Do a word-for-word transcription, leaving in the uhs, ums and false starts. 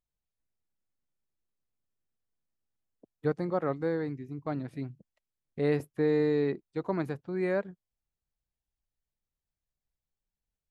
Yo tengo alrededor de veinticinco años, sí. Este, yo comencé a estudiar,